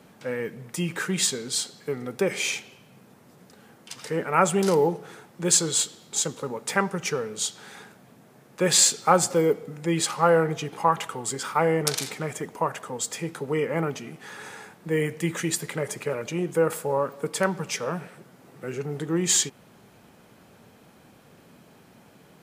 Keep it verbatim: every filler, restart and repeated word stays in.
uh, decreases in the dish. Okay, and as we know, this is simply what temperature is. This, as the, these higher energy particles, these high energy kinetic particles take away energy, they decrease the kinetic energy, therefore the temperature, measured in degrees C,